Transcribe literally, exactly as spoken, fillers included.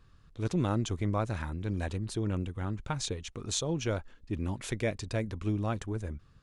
The little man took him by the hand and led him to an underground passage, but the soldier did not forget to take the blue light with him.